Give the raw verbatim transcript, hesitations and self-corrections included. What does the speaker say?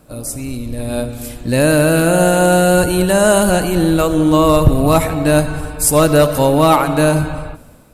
أصيلا لا إله إلا الله وحده صدق وعده